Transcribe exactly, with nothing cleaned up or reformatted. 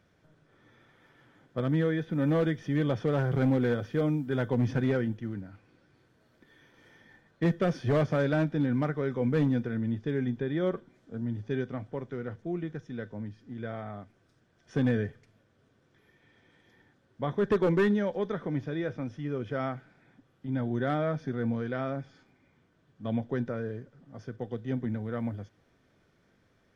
Para mí hoy es un honor exhibir las obras de remodelación de la Comisaría veintiuno. Estas llevadas adelante en el marco del convenio entre el Ministerio del Interior, el Ministerio de Transporte y Obras Públicas y la, y la C N D. Bajo este convenio, otras comisarías han sido ya inauguradas y remodeladas. Damos cuenta de hace poco tiempo inauguramos las